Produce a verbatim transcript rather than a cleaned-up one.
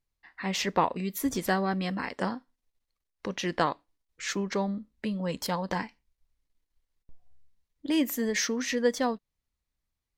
还是宝玉自己在外面买的？不知道，书中并未交代。栗子熟识的叫